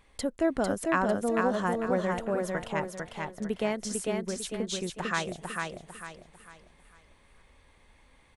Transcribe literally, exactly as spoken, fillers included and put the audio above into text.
took their bows out of the little hut where their toys were kept, and began to see which could shoot the highest.